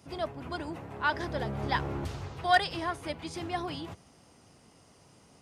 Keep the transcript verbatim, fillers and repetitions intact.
दिन पूर्व आघात लगी सेप्टिसेमिया होई